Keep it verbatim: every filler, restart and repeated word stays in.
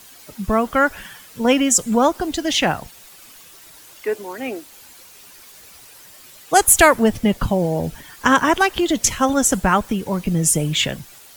broker. Ladies, welcome to the show. Good morning. Let's start with Nicole. Uh, I'd like you to tell us about the organization.